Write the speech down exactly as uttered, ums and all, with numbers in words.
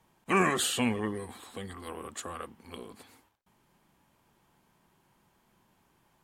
I'm thinking that I'll try to. Uh,